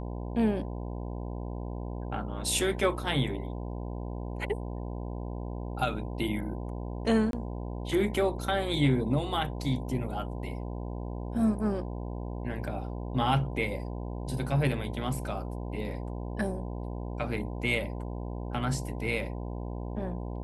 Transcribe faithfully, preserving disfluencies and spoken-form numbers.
うん。あの、宗教勧誘に合うっていう、うん。宗教勧誘の巻っていうのがあって、うんうん。なんか、まああって、ちょっとカフェでも行きますかって言って、うん。カフェ行って、話してて、うん。